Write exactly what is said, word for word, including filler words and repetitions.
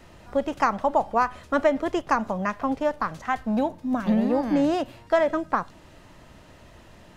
พฤติกรรมเขาบอกว่ามันเป็นพฤติกรรมของนักท่องเที่ยวต่างชาติยุคใหม่ในยุคนี้ก็เลยต้องปรับ